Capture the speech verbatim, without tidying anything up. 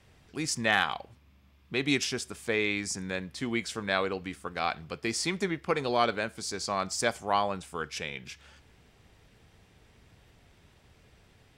At least now. Maybe it's just the phase, and then two weeks from now it'll be forgotten. But they seem to be putting a lot of emphasis on Seth Rollins for a change.